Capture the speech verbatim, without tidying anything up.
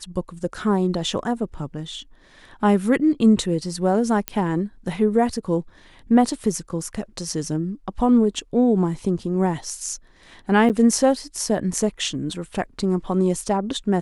book of the kind I shall ever publish. I have written into it as well as I can the heretical, metaphysical scepticism upon which all my thinking rests, and I have inserted certain sections reflecting upon the established methods